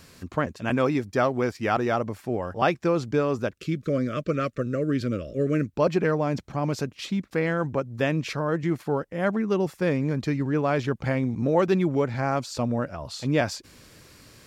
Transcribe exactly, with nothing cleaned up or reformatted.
in print. And I know you've dealt with yada yada before, like those bills that keep going up and up for no reason at all. Or when budget airlines promise a cheap fare, but then charge you for every little thing until you realize you're paying more than you would have somewhere else. And yes,